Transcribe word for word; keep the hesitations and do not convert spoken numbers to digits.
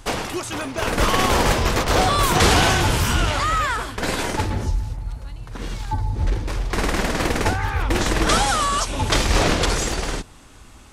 Pushing them back!